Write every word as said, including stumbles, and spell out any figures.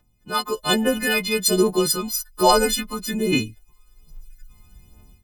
నాకు under graduate చదువు కోసం స్కాలర్షిప్ వచ్చింది.